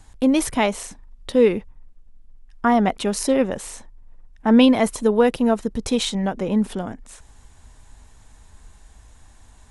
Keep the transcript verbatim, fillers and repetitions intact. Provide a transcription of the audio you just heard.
In this case, too, I am at your service. I mean as to the working of the petition, not the influence.